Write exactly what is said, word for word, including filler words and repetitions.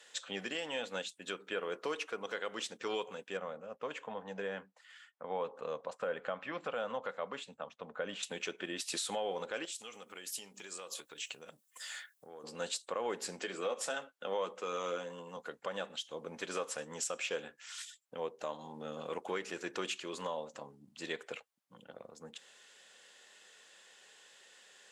к внедрению, значит, идет первая точка, ну, как обычно, пилотная первая, да, точку мы внедряем. Вот, поставили компьютеры, ну, как обычно, там, чтобы количественный учет перевести с суммового на количественный, нужно провести инвентаризацию точки, да. Вот, значит, проводится инвентаризация, вот, ну, как понятно, что об инвентаризации не сообщали. Вот, там, руководитель этой точки узнал, там, директор, значит,